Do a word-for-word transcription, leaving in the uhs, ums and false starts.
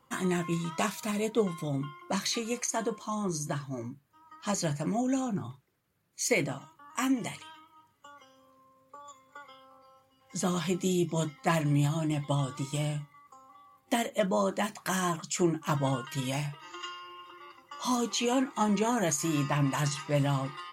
معنوی دفتر دوم بخش صد و پانزدهم حضرت مولانا صدا اندلی. زاهدی بد در میان بادیه، در عبادت غرق چون عبادیه. حاجیان آنجا رسیدند از بلاد،